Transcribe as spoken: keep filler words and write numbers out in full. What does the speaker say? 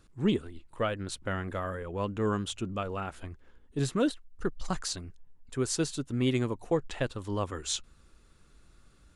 "Really," cried Miss Berengaria, while Durham stood by laughing, "it is most perplexing to assist at the meeting of a quartet of lovers."